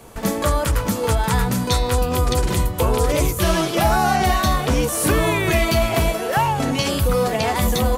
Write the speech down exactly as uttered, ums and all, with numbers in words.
por tu amor. Por eso llora y sufre mi corazón.